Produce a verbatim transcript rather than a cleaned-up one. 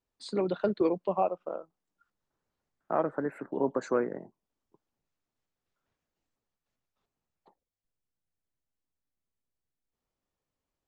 بس لو دخلت اوروبا هعرف هعرف الف في اوروبا شويه يعني.